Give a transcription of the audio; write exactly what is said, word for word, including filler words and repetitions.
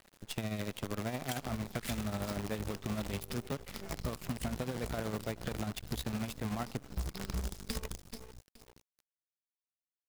ce, ce vorbeai, am intrat în uh, dashboard-ul meu de instructor. Uh, funcționalitatea de care vorbeai, cred, la început se numește Market